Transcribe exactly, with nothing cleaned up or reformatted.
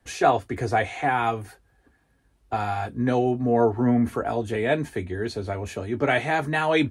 shelf because I have uh, no more room for L J N figures, as I will show you, but I have now a